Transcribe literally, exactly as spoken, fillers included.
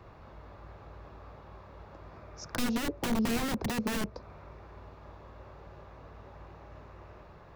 скажи ульяна привет